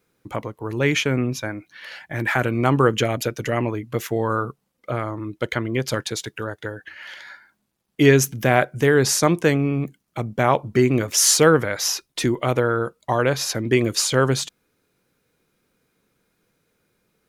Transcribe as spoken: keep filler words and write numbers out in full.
public relations and and had a number of jobs at the Drama League before um, becoming its artistic director, is that there is something about being of service to other artists and being of service